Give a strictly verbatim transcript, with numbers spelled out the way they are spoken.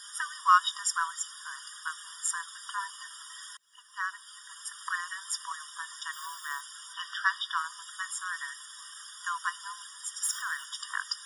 So we washed as well as he could, both inside with Carrion, picked out a few bits of bread unspoiled by the general wrath, and trudged on with less ardor, though by no means discouraged yet.